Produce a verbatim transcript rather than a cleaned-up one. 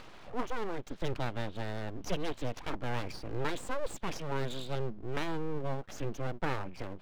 what I like to think of as a genetic aberration. My son specialises in man walks into a bar joke.